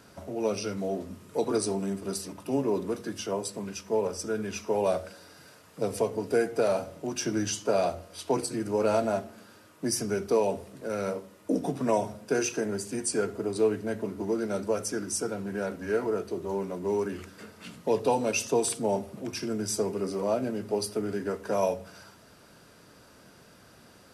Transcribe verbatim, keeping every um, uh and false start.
Ulažemo u obrazovnu infrastrukturu od vrtića, osnovnih škola, srednjih škola, fakulteta, učilišta, sportskih dvorana. Mislim da je to e, ukupno teška investicija kroz ovih nekoliko godina, dva zarez sedam milijardi eura. To dovoljno govori o tome što smo učinili sa obrazovanjem i postavili ga kao